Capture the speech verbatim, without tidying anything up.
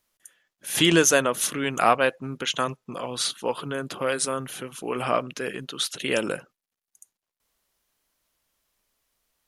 Viele seiner frühen Arbeiten bestanden aus Wochenendhäusern für wohlhabende Industrielle.